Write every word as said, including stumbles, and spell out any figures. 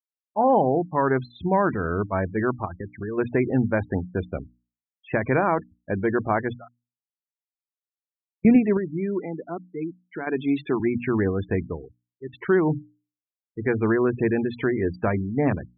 All part of Smarter by BiggerPockets real estate investing system. Check it out at bigger pockets dot com. You need to review and update strategies to reach your real estate goals. It's true, because the real estate industry is dynamic